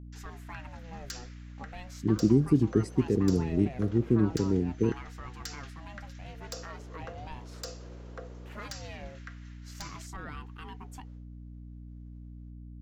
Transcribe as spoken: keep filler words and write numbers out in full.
L'utilizzo di questi terminali ha avuto un incremento